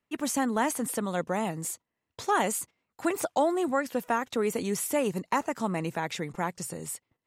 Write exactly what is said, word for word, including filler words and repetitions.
fifty percent less than similar brands. Plus, Quince only works with factories that use safe and ethical manufacturing practices.